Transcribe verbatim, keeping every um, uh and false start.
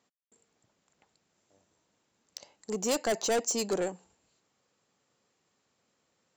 где качать игры